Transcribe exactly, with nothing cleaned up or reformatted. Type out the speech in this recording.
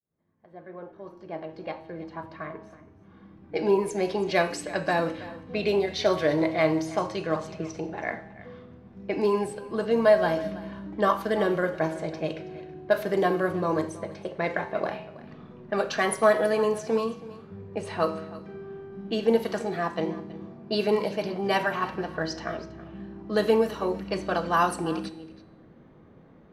As everyone pulls together to get through the tough times. It means making jokes about beating your children and salty girls tasting better. It means living my life not for the number of breaths I take, but for the number of moments that take my breath away. And what transplant really means to me is hope. Even if it doesn't happen, even if it had never happened the first time, living with hope is what allows me to keep